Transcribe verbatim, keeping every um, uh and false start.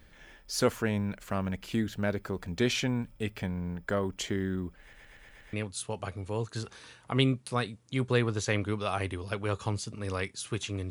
suffering from an acute medical condition. It can go to being able to swap back and forth, because I mean, like, you play with the same group that I do. Like, we are constantly like switching and